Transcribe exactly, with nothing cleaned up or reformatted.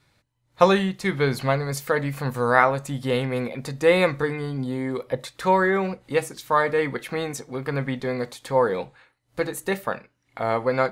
Hello YouTubers, my name is Freddy from Virality Gaming, and today I'm bringing you a tutorial. Yes, it's Friday, which means we're going to be doing a tutorial, but it's different. Uh, we're not